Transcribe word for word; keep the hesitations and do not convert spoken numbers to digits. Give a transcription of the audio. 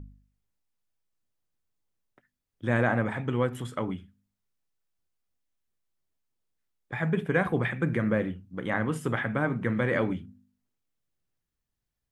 لا لا، انا بحب الوايت صوص قوي. بحب الفراخ وبحب الجمبري، ب- يعني بص بحبها بالجمبري قوي.